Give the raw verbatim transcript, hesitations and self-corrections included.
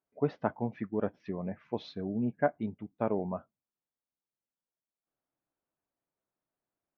Questa configurazione fosse unica in tutta Roma.